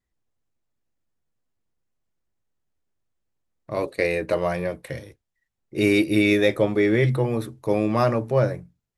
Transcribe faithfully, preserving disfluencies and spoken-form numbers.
Ok, de tamaño, ok. Y, y de convivir con, hus- con humanos pueden.